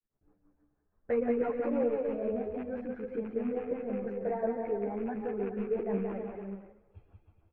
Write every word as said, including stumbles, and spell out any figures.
Pero no cree que haya sido suficientemente demostrado que el alma sobrevive la muerte.